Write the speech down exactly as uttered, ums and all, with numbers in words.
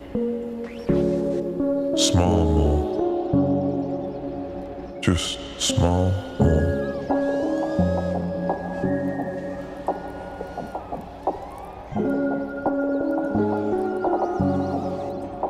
Smile more. Just smile more.